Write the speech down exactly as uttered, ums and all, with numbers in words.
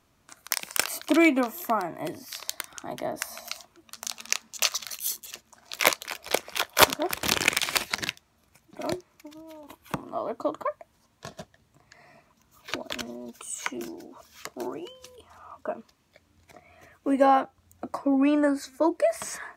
Through the front is, I guess. Okay. Okay. Another cold card. One, two, three. Okay. We got Karina's Focus,